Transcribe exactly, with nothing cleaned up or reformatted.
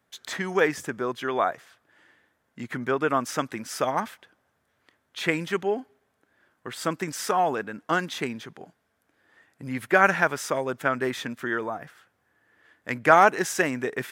There's two ways to build your life. You can build it on something soft, changeable, or something solid and unchangeable. And you've got to have a solid foundation for your life. And God is saying that if